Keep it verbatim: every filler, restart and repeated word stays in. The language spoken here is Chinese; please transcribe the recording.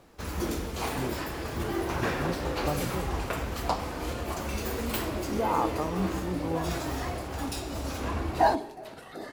亚当之光。